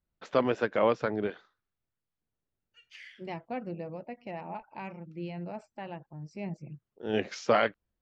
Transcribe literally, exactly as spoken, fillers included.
Hasta me sacaba sangre. De acuerdo, y luego te quedaba ardiendo hasta la conciencia. Exacto.